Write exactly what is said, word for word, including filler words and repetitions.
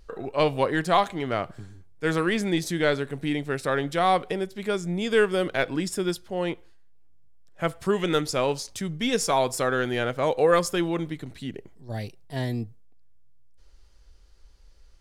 of what you're talking about. Mm-hmm. There's a reason these two guys are competing for a starting job, and it's because neither of them, at least to this point, have proven themselves to be a solid starter in the N F L, or else they wouldn't be competing. Right. And